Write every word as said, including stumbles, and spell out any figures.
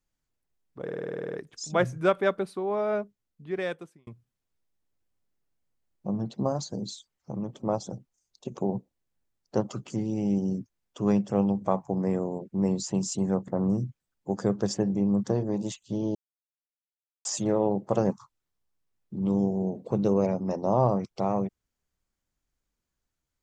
É, tipo, mas Sim, desafiar a pessoa direto, assim. é muito massa isso. É muito massa. Tipo, tanto que tu entrou num papo meio, meio sensível pra mim, porque eu percebi muitas vezes que se eu, por exemplo, no, quando eu era menor e tal,